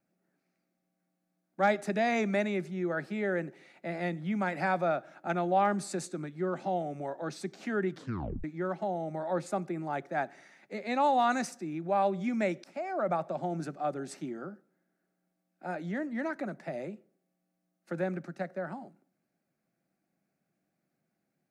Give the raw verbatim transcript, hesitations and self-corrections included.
Right? Today, many of you are here and, and you might have a, an alarm system at your home or, or security cameras at your home or, or something like that. In all honesty, while you may care about the homes of others here, uh, you're, you're not going to pay for them to protect their home.